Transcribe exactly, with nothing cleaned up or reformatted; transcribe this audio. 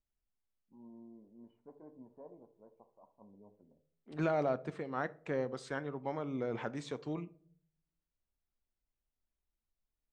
مم، مش فكرة مثالي، بس بقيت شخص أحسن مليون في المية. لا لا اتفق معاك، بس يعني ربما الحديث يطول.